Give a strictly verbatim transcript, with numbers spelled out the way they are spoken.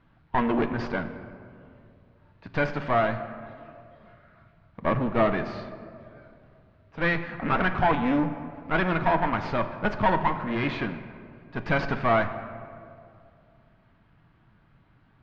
on the witness stand to testify about who God is. Today, I'm not going to call you, I'm not even going to call upon myself. Let's call upon creation to testify